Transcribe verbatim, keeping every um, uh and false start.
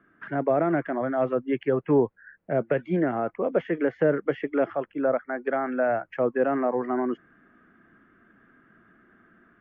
بارانەکەن ڕێن ئازادیەکی ئەوتۆ بەدینە هاتووە بەشێک لەسەر بەشێک لە خەڵکی لە ڕخنەگران لە چاودێران لە ڕۆژنامە